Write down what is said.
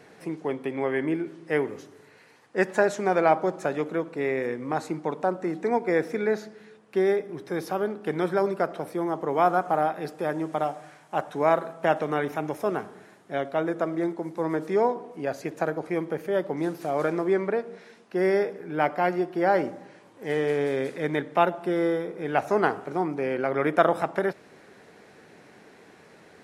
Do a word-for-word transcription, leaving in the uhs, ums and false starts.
cincuenta y nueve mil euros. Esta es una de las apuestas, yo creo que más importantes, y tengo que decirles que ustedes saben que no es la única actuación aprobada para este año para actuar peatonalizando zonas. El alcalde también comprometió, y así está recogido en P F E A y comienza ahora en noviembre, que la calle que hay eh, en el parque, en la zona, perdón, de la Glorieta Rojas Pérez,